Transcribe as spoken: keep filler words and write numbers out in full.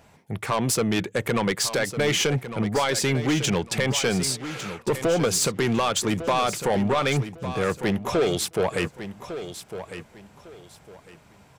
and comes amid economic stagnation and rising regional tensions. Reformists have been largely barred from running, and there have been calls for a